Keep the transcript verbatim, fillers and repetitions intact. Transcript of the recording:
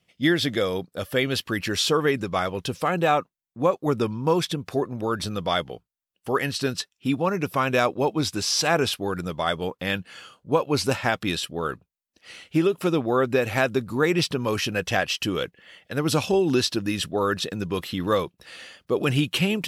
Years ago, a famous preacher surveyed the Bible to find out what were the most important words in the Bible. For instance, he wanted to find out what was the saddest word in the Bible and what was the happiest word. He looked for the word that had the greatest emotion attached to it, and there was a whole list of these words in the book he wrote. But when he came